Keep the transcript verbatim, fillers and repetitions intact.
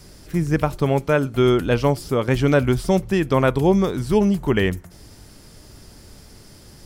Directrice départementale de l'Agence régionale de santé dans la Drôme, Zour Nicolet.